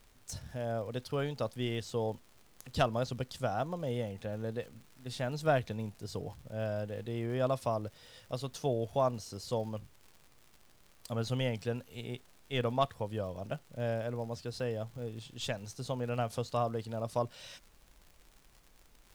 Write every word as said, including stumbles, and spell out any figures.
Och det tror jag ju inte att vi är så, Kalmar är så bekväma med egentligen. Eller det, det känns verkligen inte så. Det, det är ju i alla fall alltså två chanser som, ja, men som egentligen är, är de matchavgörande. Eller vad man ska säga. Känns det som i den här första halvleken i alla fall.